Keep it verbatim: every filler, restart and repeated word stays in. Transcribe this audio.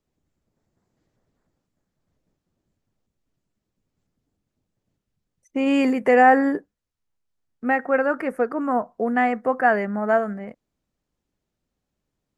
Sí, literal, me acuerdo que fue como una época de moda donde